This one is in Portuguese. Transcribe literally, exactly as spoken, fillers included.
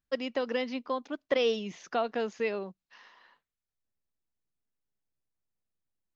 Bonito é o Grande Encontro três. Qual que é o seu?